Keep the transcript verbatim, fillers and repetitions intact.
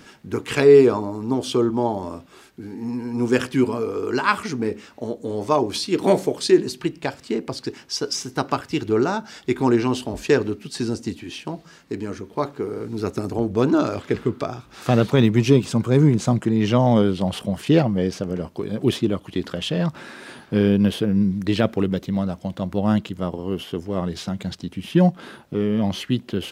de créer un, non seulement une, une ouverture euh, large, mais on, on va aussi renforcer l'esprit de quartier, parce que c'est à partir de là, et quand les gens seront fiers de toutes ces institutions, eh bien, je crois que nous atteindrons le bonheur, quelque part. Enfin, d'après les budgets qui sont prévus, il semble que les gens euh, en seront fiers, mais ça va leur, aussi leur coûter très cher. Euh, ne, déjà pour le bâtiment d'art contemporain qui va recevoir les cinq institutions, euh, ensuite